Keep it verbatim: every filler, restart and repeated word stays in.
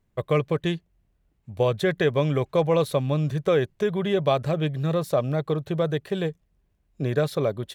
ପ୍ରକଳ୍ପଟି budget ଏବଂ ଲୋକବଳ ସମ୍ବନ୍ଧିତ ଏତେଗୁଡ଼ିଏ ବାଧାବିଘ୍ନର ସାମ୍ନା କରୁଥିବା ଦେଖିଲେ ନିରାଶ ଲାଗୁଛି।